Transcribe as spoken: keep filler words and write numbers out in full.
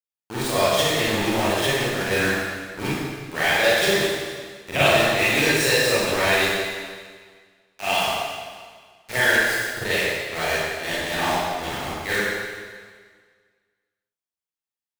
we saw a chicken, we wanted chicken for dinner, we grabbed that chicken. You know, and, and you had said something, right? Uh, parents today, right? And, and I'll, you know, you're,